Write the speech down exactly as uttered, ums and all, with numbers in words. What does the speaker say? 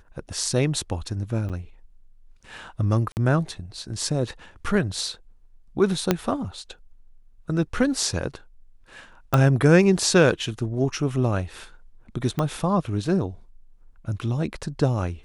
at the same spot in the valley, among the mountains, and said, "Prince, whither so fast?" And the prince said, "I am going in search of the water of life, because my father is ill, and like to die."